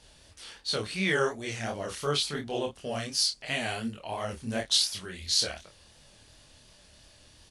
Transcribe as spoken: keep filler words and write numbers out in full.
So here we have our first three bullet points and our next three set.